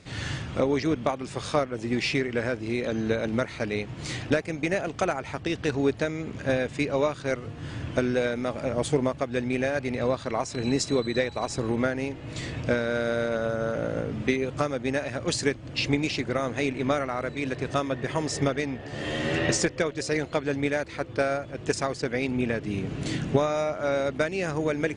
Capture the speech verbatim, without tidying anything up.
وجود بعض الفخار الذي يشير إلى هذه المرحلة، لكن بناء القلعة الحقيقي هو تم في أواخر العصور ما قبل الميلاد، يعني أواخر العصر الهلينستي وبداية العصر الروماني. قام بنائها أسرة شميميشيغرام، هي الإمارة العربية التي قامت بحمص ما بين ستة وتسعين قبل الميلاد حتى تسعة وسبعين ميلادية، وبانيها هو الملك